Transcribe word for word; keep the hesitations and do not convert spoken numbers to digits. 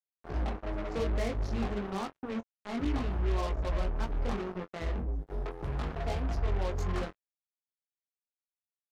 so that you do not miss any video of our upcoming events. Thanks for watching the